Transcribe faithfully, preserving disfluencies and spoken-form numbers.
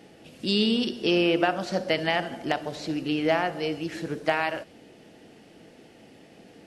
y eh, vamos a tener la posibilidad de disfrutar